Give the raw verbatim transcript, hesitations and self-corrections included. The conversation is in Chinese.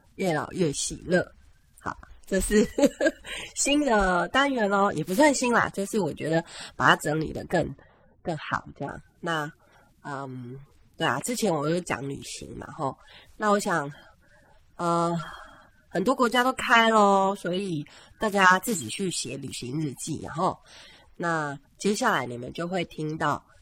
越老越喜乐。好，这是新的单元咯，也不算新啦，就是我觉得把它整理得更更好这样。那嗯，对啊，之前我就讲旅行嘛吼，那我想呃很多国家都开咯，所以大家自己去写旅行日记，然后那接下来你们就会听到